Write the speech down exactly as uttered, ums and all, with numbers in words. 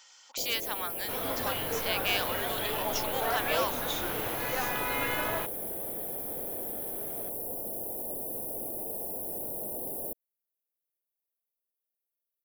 혹시의 상황은 전 세계 언론이 주목하며